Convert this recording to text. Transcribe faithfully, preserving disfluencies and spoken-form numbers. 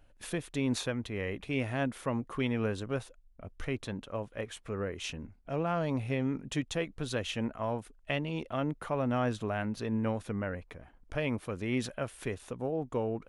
fifteen seventy-eight, he had from Queen Elizabeth a patent of exploration, allowing him to take possession of any uncolonized lands in North America, paying for these a fifth of all gold